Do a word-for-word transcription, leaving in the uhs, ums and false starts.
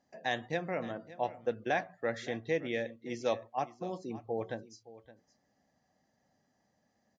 and temperament of the Black Russian Terrier is of utmost importance.